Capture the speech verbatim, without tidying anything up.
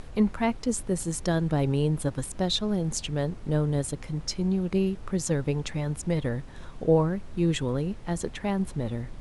In practice, this is done by means of a special instrument known as a continuity-preserving transmitter, or usually as a transmitter.